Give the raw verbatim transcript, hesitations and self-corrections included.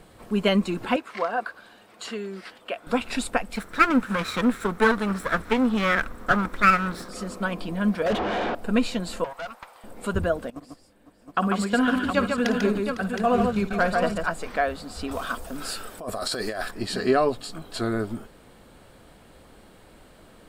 We then do paperwork to get retrospective planning permission for buildings that have been here on the plans since nineteen hundred, permissions for them, for the buildings. And we're just going to have to jump through the hoop and follow the due process as it goes and see what happens. Well, that's it, yeah. He, he holds to...